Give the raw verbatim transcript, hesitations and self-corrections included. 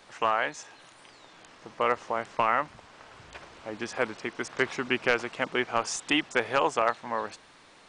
flies, the butterfly farm. I just had to take this picture because I can't believe how steep the hills are from where we're